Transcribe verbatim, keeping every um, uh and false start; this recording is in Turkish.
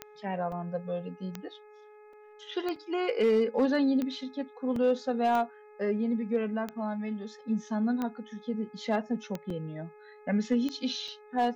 her alanda böyle değildir. Sürekli e, o yüzden yeni bir şirket kuruluyorsa veya e, yeni bir görevler falan veriliyorsa insanların hakkı Türkiye'de iş hayatına çok yeniyor. Yani mesela hiç iş hayatı